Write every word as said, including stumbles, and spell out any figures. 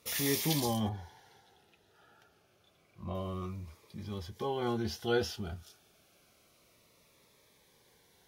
Puis tout mon, mon disons, c'est pas vraiment du stress, mais